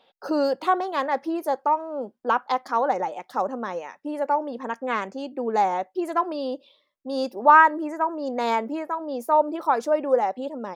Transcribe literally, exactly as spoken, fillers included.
คือถ้าไม่งั้นน่ะพี่จะต้องรับแอ็กเคานต์หลายๆแอ็กเคานต์ทำไมอะพี่จะต้องมีพนักงานที่ดูแลพี่จะต้องมีมีว่านพี่จะต้องมีแนนพี่จะต้องมีส้มที่คอยช่วยดูแลพี่ทำไม